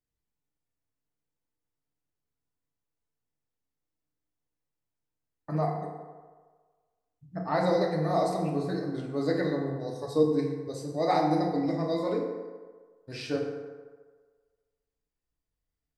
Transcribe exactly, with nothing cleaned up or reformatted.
انا عايز اقول لك ان انا اصلا مش بذاكر مش بذاكر غير الملخصات دي، بس المواد عندنا كلها نظري. مش